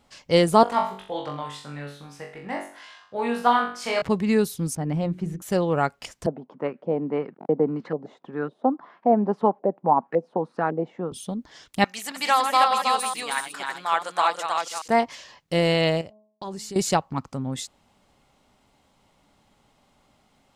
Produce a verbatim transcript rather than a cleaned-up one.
E, zaten futboldan hoşlanıyorsunuz hepiniz. O yüzden şey yapabiliyorsunuz, hani hem fiziksel olarak tabii ki de kendi bedenini çalıştırıyorsun hem de sohbet, muhabbet, sosyalleşiyorsun. Ya bizim biraz daha biliyorsun yani kadınlarda daha çok işte e, alışveriş yapmaktan hoş.